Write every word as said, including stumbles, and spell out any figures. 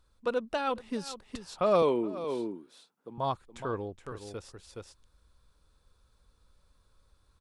But about his toes, the Mock Turtle persists.